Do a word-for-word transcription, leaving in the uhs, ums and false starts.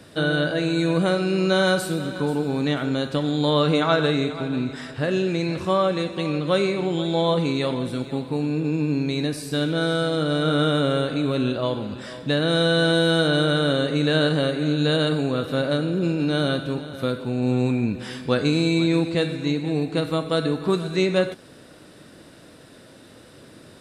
أيها الناس اذكروا نعمة الله عليكم هل من خالق غير الله يرزقكم من السماء والأرض لا إله إلا هو فأنى تؤفكون وإن يكذبوك فقد كذبت